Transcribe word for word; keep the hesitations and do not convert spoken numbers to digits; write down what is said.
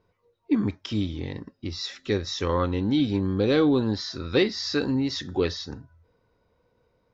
Imekkiyen yessefk ad sɛun nnig mraw n sḍis n yiseggasen.